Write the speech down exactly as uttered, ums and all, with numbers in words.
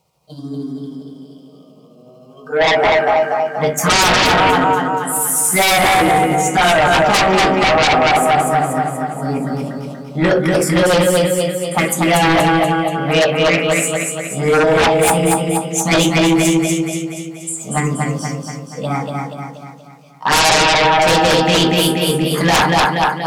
The time seven Look, look, look, Katia, red, red, red, smelly, smelly, yeah, yeah, yeah. Ah, baby, baby, baby,